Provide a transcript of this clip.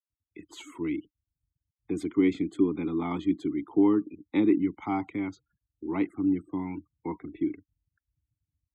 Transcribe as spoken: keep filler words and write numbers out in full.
It's free. It's a creation tool that allows you to record and edit your podcast right from your phone or computer.